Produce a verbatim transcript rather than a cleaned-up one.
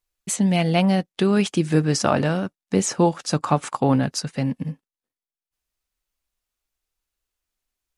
ein bisschen mehr Länge durch die Wirbelsäule bis hoch zur Kopfkrone zu finden.